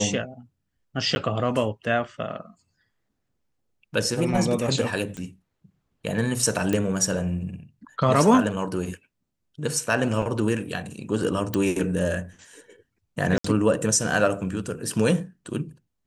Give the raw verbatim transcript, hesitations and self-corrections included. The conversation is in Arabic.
ماشية ماشية كهرباء وبتاع ف بس في ناس الموضوع ده بتحب شاق. الحاجات دي. يعني انا نفسي اتعلمه مثلا. نفسي كهرباء. اتعلم الهاردوير. نفسي اتعلم الهاردوير، يعني جزء الهاردوير ده. يعني أنا طول الوقت مثلا قاعد على الكمبيوتر، اسمه ايه تقول؟